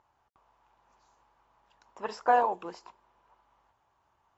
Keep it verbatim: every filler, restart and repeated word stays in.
Тверская область.